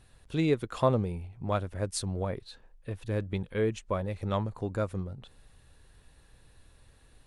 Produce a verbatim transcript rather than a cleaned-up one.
plea of economy might have had some weight if it had been urged by an economical government.